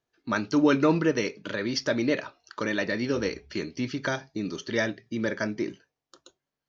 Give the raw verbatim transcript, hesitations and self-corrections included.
Mantuvo el nombre de "Revista Minera", con el añadido de "Científica, Industrial y Mercantil".